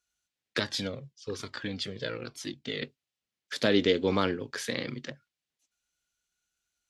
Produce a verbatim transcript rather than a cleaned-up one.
ガチの創作フレンチみたいなのがついて、ふたりでごまんろくせんえんみたいな。